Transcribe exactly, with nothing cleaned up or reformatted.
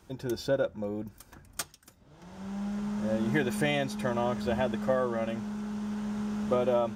into the setup mode. Uh, you hear the fans turn on because I had the car running. But um,